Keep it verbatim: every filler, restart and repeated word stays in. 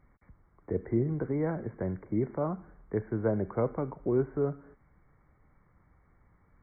Der Pillendreher ist ein Käfer, der für seine Körpergröße